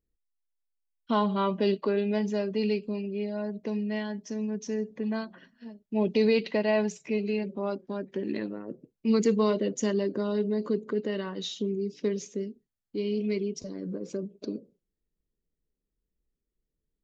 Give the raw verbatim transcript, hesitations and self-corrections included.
हाँ हाँ बिल्कुल, मैं जल्दी लिखूंगी। और तुमने आज जो मुझे इतना मोटिवेट करा है उसके लिए बहुत बहुत धन्यवाद। मुझे बहुत अच्छा लगा और मैं खुद को तराशूंगी फिर से। यही मेरी चाह है बस अब तो।